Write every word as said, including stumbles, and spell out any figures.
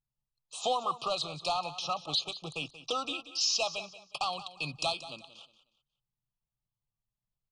Former President Donald Trump was hit with a thirty-seven count indictment